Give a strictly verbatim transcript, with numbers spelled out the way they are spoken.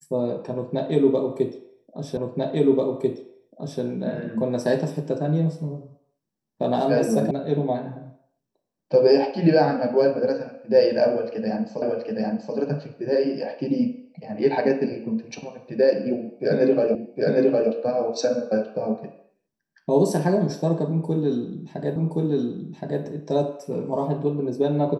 فكانوا اتنقلوا بقوا كده عشان اتنقلوا بقوا كده عشان آه، مم. كنا ساعتها في حتة تانية بس فنقلنا ايوه. السكن نقلوا معانا. طب احكي لي بقى عن اجواء المدرسه في ابتدائي الاول كده، يعني ف- الاول كده يعني فترتك في ابتدائي، احكي لي يعني ايه الحاجات اللي كنت بتشوفها في ابتدائي وفي اعدادي غير في اعدادي مم. غيرتها وفي ثانوي غيرتها وكده. هو بص الحاجة المشتركة بين كل الحاجات بين كل الحاجات التلات مراحل دول بالنسبة لي إن أنا كنت